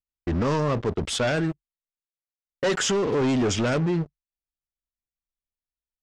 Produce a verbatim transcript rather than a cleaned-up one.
Πεινώ από το ψάρι. Έξω ο ήλιος λάμπει.